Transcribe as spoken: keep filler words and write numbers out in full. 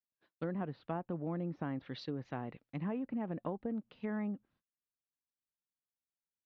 Learn how to spot the warning signs for suicide and how you can have an open, caring,